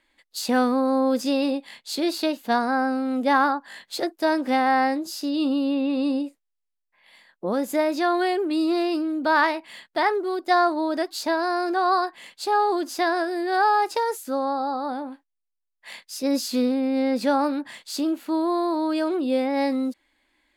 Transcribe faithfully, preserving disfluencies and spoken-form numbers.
究竟是谁放掉这段感情？我在终于明白，办不到我的承诺，就成了枷锁。现实中，幸福永远。